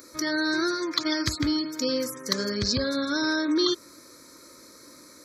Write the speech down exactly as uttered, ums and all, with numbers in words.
Tongue helps me taste the yummy